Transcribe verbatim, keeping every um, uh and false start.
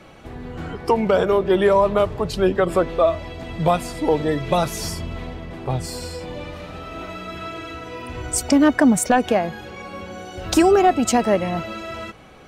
तुम बहनों के लिए और मैं अब कुछ नहीं कर सकता। बस हो गई, बस बस। स्टैन, आपका मसला क्या है? क्यों मेरा पीछा कर रहे हैं?